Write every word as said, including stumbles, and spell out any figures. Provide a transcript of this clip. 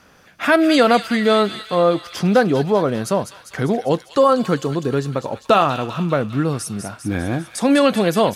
한미연합훈련 어, 중단 여부와 관련해서 결국 어떠한 결정도 내려진 바가 없다라고 한 발 물러섰습니다. 네. 성명을 통해서